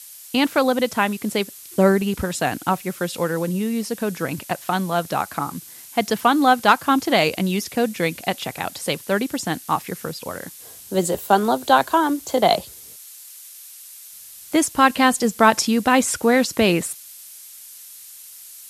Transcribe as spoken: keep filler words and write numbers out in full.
And for a limited time, you can save thirty percent off your first order when you use the code DRINK at funlove dot com. Head to funlove dot com today and use code DRINK at checkout to save thirty percent off your first order. Visit funlove dot com today. This podcast is brought to you by Squarespace.